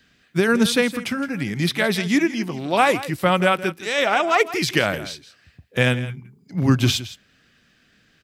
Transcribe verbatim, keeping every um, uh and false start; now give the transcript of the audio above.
They're in the same fraternity. And these guys that you didn't even like, you found out that, hey, I like these guys. And we're just